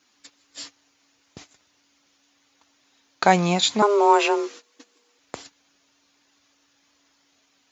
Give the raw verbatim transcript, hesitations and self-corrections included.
конечно можем